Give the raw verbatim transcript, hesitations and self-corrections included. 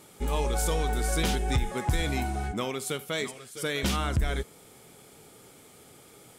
Older, so is the sympathy, but then he noticed her face. Same eyes, got it.